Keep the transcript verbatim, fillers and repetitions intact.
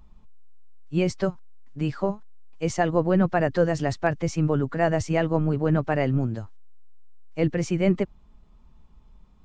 Y esto, dijo, es algo bueno para todas las partes involucradas y algo muy bueno para el mundo. El presidente